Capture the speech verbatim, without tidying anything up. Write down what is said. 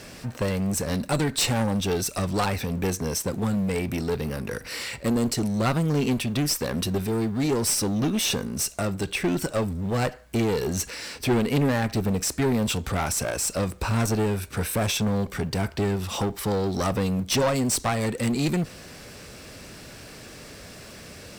things and other challenges of life and business that one may be living under, and then to lovingly introduce them to the very real solutions of the truth of what is through an interactive and experiential process of positive, professional, productive, hopeful, loving, joy-inspired, and even